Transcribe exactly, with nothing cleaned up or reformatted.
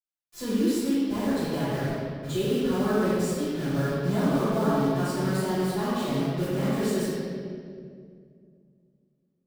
So you sleep better together. J D Power rates Sleep Number number one in customer satisfaction with mattresses